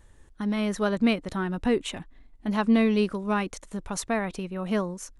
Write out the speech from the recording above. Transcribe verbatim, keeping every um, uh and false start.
I may as well admit that I am a poacher, and have no legal right to the prosperity of your hills.